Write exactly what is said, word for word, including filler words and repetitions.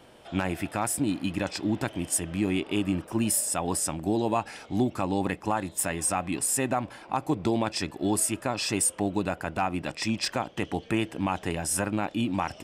Najefikasniji igrač utakmice bio je Edin Klis sa osam golova, Luka Lovre Klarica je zabio sedam, a kod domaćeg Osijeka šest pogodaka Davida Čička te po pet Mateja Zrna i Martina